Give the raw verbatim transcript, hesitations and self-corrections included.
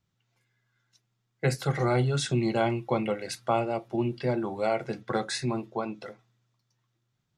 Estos rayos se unirán cuando la espada apunte al lugar del próximo encuentro.